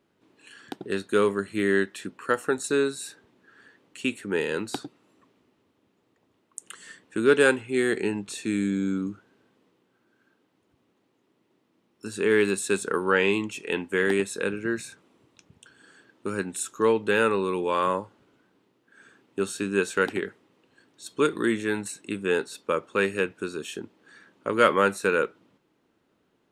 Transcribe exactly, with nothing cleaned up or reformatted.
is go over here to Preferences, Key Commands. If you go down here into this area that says Arrange and Various Editors, go ahead and scroll down a little while. You'll see this right here. Split Regions Events by Playhead Position. I've got mine set up